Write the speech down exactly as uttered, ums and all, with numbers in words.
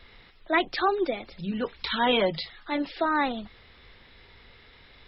Like Tom did. You look tired. I'm fine.